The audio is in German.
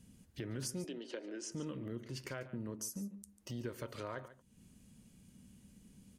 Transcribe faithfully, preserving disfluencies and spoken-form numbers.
Wir müssen die Mechanismen und Möglichkeiten nutzen, die der Vertrag